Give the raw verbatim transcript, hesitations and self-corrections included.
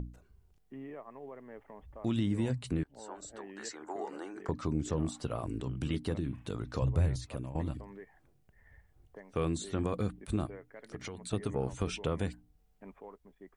Olivia Knutsson stod i sin våning på Kungsholms strand och blickade ut över Karlbergskanalen. Fönstren var öppna, för trots att det var första veckan